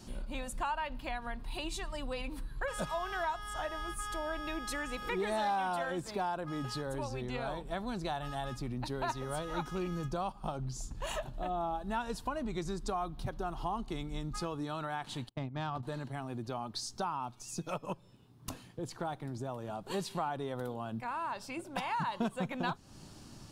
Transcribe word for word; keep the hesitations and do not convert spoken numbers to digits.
Yeah. He was caught on camera and patiently waiting for his owner outside of a store in New Jersey. Figures yeah, in New Jersey. It's got to be Jersey, That's what we do. Right? Everyone's got an attitude in Jersey, right? right? Including the dogs. Uh, now, it's funny because this dog kept on honking until the owner actually came out. Then apparently the dog stopped. So it's cracking Roselli up. It's Friday, everyone. Gosh, he's mad. It's like enough.